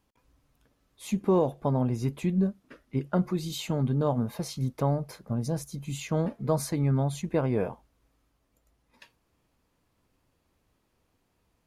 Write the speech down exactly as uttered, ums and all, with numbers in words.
Support pendant les études et imposition de normes facilitantes dans les institutions d'enseignement supérieur.